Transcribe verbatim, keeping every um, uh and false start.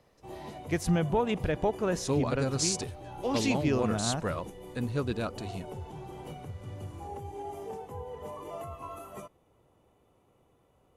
Keď sme boli pre poklesky mŕtvi, oživil nás and held it out to him.